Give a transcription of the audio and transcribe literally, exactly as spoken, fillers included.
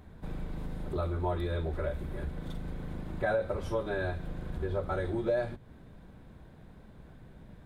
la memòria democràtica. Cada persona desapareguda